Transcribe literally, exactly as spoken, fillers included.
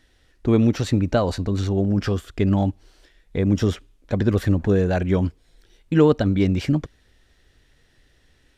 tuve muchos invitados, entonces hubo muchos que no, eh, muchos capítulos que no pude dar yo. Y luego también dije, no,